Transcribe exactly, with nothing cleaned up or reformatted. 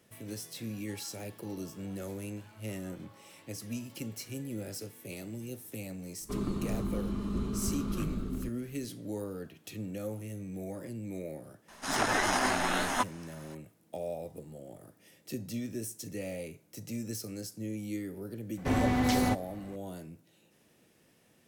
for this two-year cycle is knowing Him as we continue as a family of families together, seeking through His Word to know Him more and more, so that we can make Him known all the more. To do this today, to do this on this new year, we're going to begin with Psalm one.